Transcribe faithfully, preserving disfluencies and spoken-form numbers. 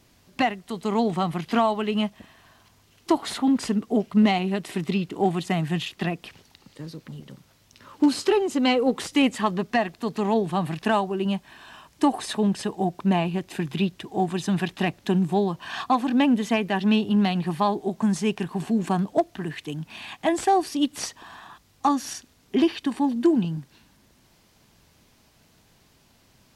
beperkt tot de rol van vertrouwelinge, toch schonk ze ook mij het verdriet over zijn vertrek. Dat is ook niet doen. Hoe streng ze mij ook steeds had beperkt tot de rol van vertrouwelinge, toch schonk ze ook mij het verdriet over zijn vertrek ten volle, al vermengde zij daarmee in mijn geval ook een zeker gevoel van opluchting en zelfs iets als lichte voldoening.